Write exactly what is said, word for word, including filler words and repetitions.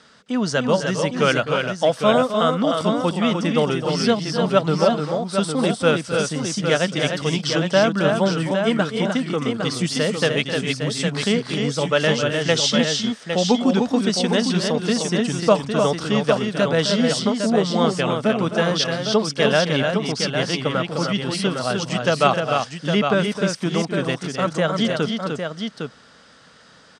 Et aux abords des écoles. Enfin, un autre produit était dans le viseur du gouvernement, ce sont les puffs, ces cigarettes électroniques jetables vendues et marketées comme des sucettes avec des goûts sucrés et des emballages flashy. Pour beaucoup de professionnels de santé, c'est une porte d'entrée vers le tabagisme ou au moins vers le vapotage, qui dans ce cas-là n'est plus considéré comme un produit de sevrage du tabac. Les puffs risquent donc d'être interdites